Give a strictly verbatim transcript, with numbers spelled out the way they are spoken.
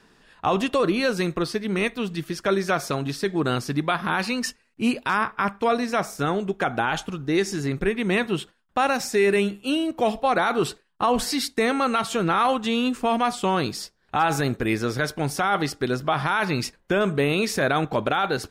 auditorias em procedimentos de fiscalização de segurança de barragens e a atualização do cadastro desses empreendimentos para serem incorporados ao Sistema Nacional de Informações. As empresas responsáveis pelas barragens também serão cobradas